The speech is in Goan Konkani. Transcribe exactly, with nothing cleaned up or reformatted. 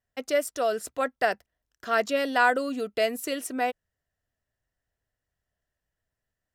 चे स्टॉल्स पडटात खाजें लाडू युटेन्सील्स मेळ